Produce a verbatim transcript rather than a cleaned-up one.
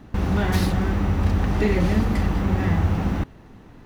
มาตื่นเรื่องการทำงาน